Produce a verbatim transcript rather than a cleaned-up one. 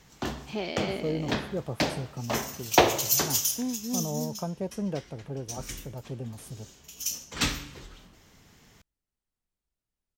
へそういうのがやっぱ普通かなっていう感じでな、うんうんうん、あの関係済みだったらとりあえず握手だけでもする